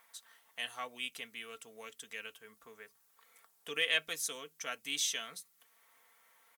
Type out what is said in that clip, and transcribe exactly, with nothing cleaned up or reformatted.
and how we can be able to work together to improve it. Today's episode, Traditions,